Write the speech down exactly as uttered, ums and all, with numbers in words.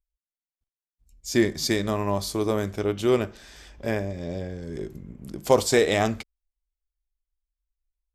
Sì, sì, no, no, no, assolutamente ragione. Eh, forse è anche